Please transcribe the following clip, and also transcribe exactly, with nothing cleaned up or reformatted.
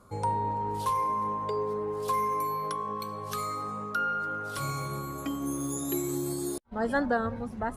Nós andamos bastante.